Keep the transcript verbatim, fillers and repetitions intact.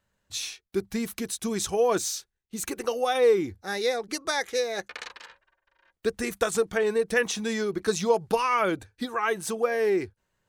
Shh! The thief gets to his horse. He's getting away. I yelled, "Get back here!" The thief doesn't pay any attention to you because you are barred. He rides away.